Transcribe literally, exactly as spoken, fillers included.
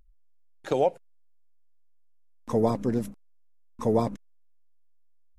Co-op. Cooperative. Co-op.